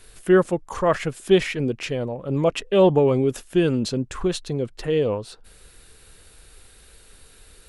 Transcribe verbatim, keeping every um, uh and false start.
fearful crush of fish in the channel, and much elbowing with fins and twisting of tails.